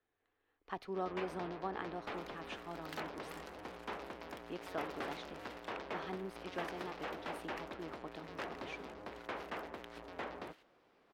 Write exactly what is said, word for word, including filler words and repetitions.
پتو را روی زانوان انداخت و کفش‌ها را می‌بوسد. یک سال گذشته و هنوز اجازه نداده کسی پتوی خودم را بشوید.